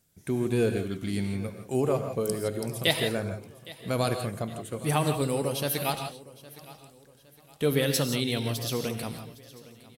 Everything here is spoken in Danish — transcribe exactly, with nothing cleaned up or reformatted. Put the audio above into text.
Du vurderede, at det ville blive en otter på Egert Jonsson-skalaen. Ja. Hvad var det for en kamp, du så? Vi havnede på en otter, så jeg fik ret. Det var vi alle sammen enige om os, der så den kamp.